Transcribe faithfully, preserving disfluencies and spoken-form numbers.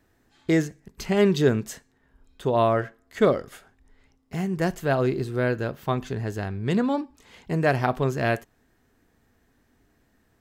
is tangent to our curve. And that value is where the function has a minimum, and that happens at